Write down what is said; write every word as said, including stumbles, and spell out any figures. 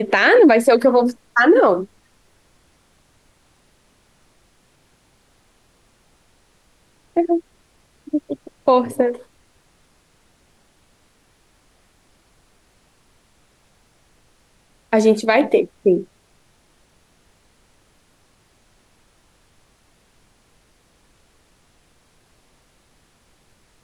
Tá? Não vai ser o que eu vou visitar, não. Força. A gente vai ter, sim.